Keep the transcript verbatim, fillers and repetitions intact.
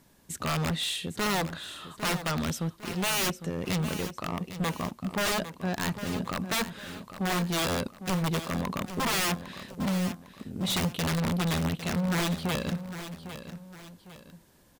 izgalmas dolog, alkalmazotti lét, én vagyok a magamból, átmegyünk abba, hogy én vagyok a magam ura, senki nem mondja meg nekem, hogy